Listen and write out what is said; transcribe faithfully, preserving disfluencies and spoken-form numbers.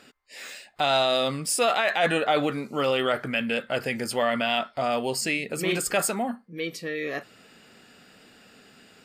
Um, so I, I, do, I wouldn't really recommend it, I think is where I'm at. Uh, we'll see as me, we discuss it more. Me too.